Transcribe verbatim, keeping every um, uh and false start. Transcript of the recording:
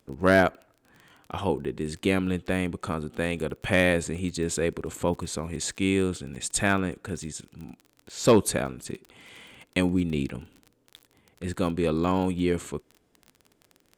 rap. I hope that this gambling thing becomes a thing of the past and he's just able to focus on his skills and his talent because he's so talented and we need him. It's going to be a long year for